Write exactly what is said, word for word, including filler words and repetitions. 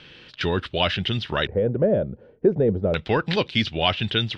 George Washington's right-hand man. His name is not important. Look, he's Washington's